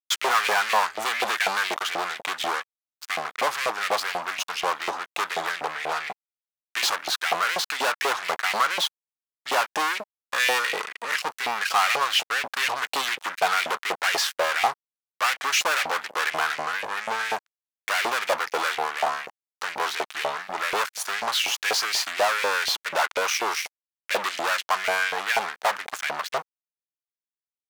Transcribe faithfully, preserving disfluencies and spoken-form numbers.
Σπυροδιανό, δεν είδε κανένα υλικό στον Κίτζιο στα μικρόφωνα, δεν βάζανε εμπίλους στον ζωολόγο και την Γιάννη τον Μιγάνη πίσω από τις κάμερες. Και γιατί έχουμε κάμερες? Γιατί ε, έχω την χαρά να σας πω ότι έχουμε και YouTube κανάλι το οποίο πάει σφαίρα. Πάει πιο σφαίρα από ό,τι περιμένουμε. Είναι καλύτερα τα αποτελέσματα των προσδοκιών. Δηλαδή αυτή τη στιγμή είμαστε στους τέσσερις χιλιάδες πεντακόσιους, πέντε χιλιάδες πάμε Γιάννη, κάπου εκεί θα είμαστε.